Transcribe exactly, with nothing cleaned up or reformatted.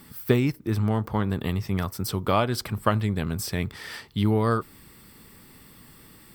faith is more important than anything else. And so God is confronting them and saying, your